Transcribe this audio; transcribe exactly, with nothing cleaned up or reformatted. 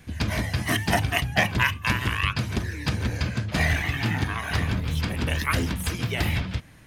Ich bin der Einzige,